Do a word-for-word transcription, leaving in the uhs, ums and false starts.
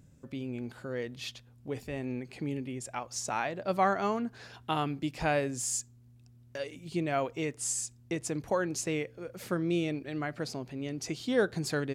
being encouraged within communities outside of our own, um, because, uh, you know, it's it's important, say, for me, in, in my personal opinion, to hear conservative